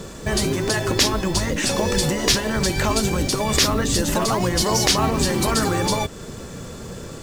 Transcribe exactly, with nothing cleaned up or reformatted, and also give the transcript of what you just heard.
Get back up on the way. Hope you did better in college with those scholarships. Following role models and gonna remote.